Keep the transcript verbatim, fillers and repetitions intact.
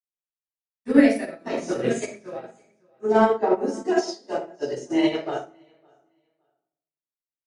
どうでしたか？はい、そうです。なんか難しかったですね。やっぱ